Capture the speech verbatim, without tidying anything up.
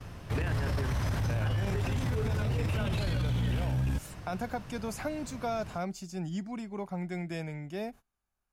네, 안녕하세요. 네. 안타깝게도 상주가 다음 시즌 이 부 리그로 강등되는 게